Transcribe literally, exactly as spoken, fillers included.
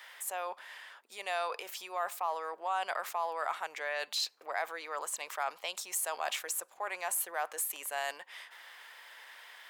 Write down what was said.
So, you know, if you are follower one or follower one hundred, wherever you are listening from, thank you so much for supporting us throughout this season.